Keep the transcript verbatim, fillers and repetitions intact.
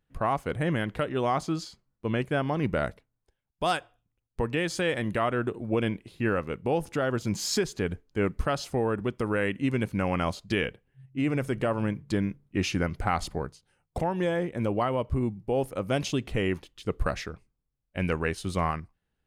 profit. Hey, man, cut your losses, but make that money back. But Borghese and Goddard wouldn't hear of it. Both drivers insisted they would press forward with the raid even if no one else did, even if the government didn't issue them passports. Cormier and the Waiwapu both eventually caved to the pressure, and the race was on.